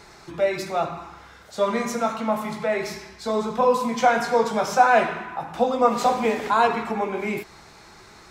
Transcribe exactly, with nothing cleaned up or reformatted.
based well. So I need to knock him off his base. So as opposed to me trying to go to my side, I pull him on top of me and I become underneath.